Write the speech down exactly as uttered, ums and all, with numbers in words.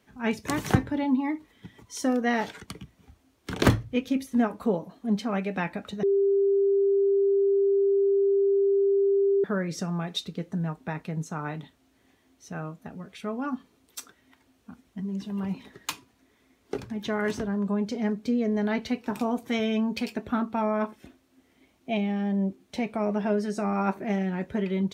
ice packs I put in here so that it keeps the milk cool until I get back up to the hurry so much to get the milk back inside. So that works real well. And these are my my jars that I'm going to empty, and then I take the whole thing, take the pump off, and take all the hoses off, and I put it into